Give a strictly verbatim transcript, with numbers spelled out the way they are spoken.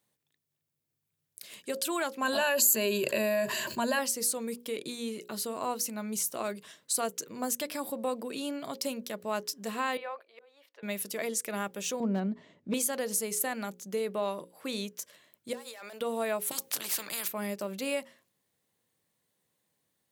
Jag tror att man lär sig eh, man lär sig så mycket i, alltså, av sina misstag, så att man ska kanske bara gå in och tänka på att det här, jag, jag gifte mig för att jag älskar den här personen. Visade det sig sen att det är bara skit, ja, ja men då har jag fått liksom erfarenhet av det.